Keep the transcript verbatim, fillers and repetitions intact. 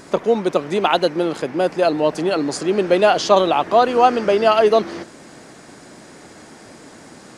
تقوم بتقديم عدد من الخدمات للمواطنين المصريين، من بينها الشهر العقاري ومن بينها أيضا